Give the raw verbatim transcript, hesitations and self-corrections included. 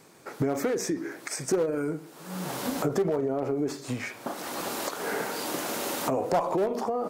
Mais en fait, c'est un, un témoignage, un vestige. Alors par contre,